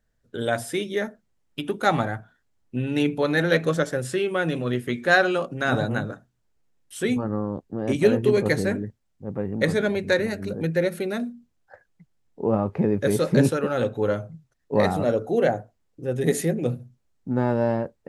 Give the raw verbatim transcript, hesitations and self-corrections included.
la silla y tu cámara. Ni ponerle cosas encima, ni modificarlo, nada, Ajá. nada. Sí. Bueno, me Y yo lo parece tuve que hacer. imposible. Me parece Esa era mi imposible, la tarea, cl- verdad. mi tarea final. Wow, qué Eso, difícil. eso era una locura. Es una Wow. locura, te estoy diciendo. Nada,